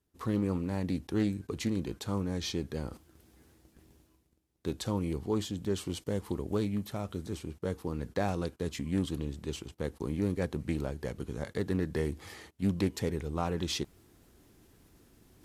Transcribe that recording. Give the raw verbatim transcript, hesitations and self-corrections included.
Premium ninety-three, but you need to tone that shit down. The tone of your voice is disrespectful. The way you talk is disrespectful. And the dialect that you using is disrespectful. And you ain't got to be like that, because at the end of the day, you dictated a lot of this shit.